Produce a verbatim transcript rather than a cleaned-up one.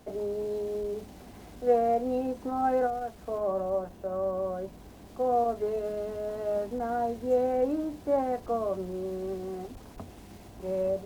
Wiernik mój rozchoroszoj, kobiet najdziejcie ko mnie.